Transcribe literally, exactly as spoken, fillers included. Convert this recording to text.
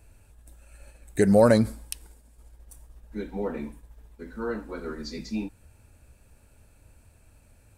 Good morning. Good morning. The current weather is eighteen.